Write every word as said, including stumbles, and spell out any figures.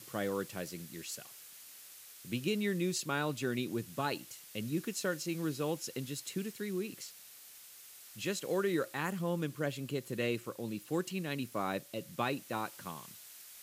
prioritizing yourself. Begin your new smile journey with Byte, and you could start seeing results in just two to three weeks. Just order your at-home impression kit today for only fourteen ninety-five dollars at byte dot com.